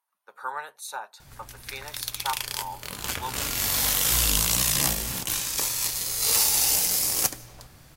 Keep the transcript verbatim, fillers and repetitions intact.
The permanent set of the Phoenix Shopping Mall was located